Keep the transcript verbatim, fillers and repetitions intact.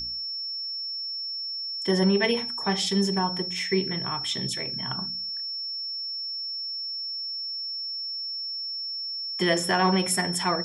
Does anybody have questions about the treatment options right now? Does that all make sense how we're